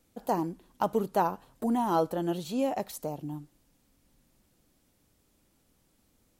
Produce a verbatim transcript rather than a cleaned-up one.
Per tant, aportar una altra energia externa.